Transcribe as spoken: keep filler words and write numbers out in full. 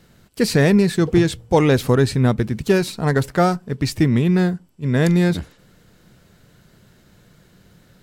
Και σε έννοιες οι οποίες πολλές φορές είναι απαιτητικές, αναγκαστικά επιστήμη είναι, είναι έννοιες. Ναι.